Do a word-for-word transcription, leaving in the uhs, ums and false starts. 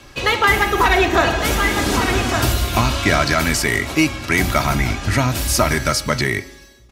नहीं पड़ेगा तुम्हारा ये घर, नहीं पड़ेगा तुम्हारा ये घर। आपके आ जाने से एक प्रेम कहानी रात साढ़े दस बजे।